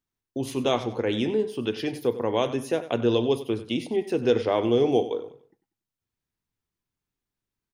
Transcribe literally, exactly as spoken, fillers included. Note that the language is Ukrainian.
У судах України судочинство провадиться, а діловодство здійснюється державною мовою.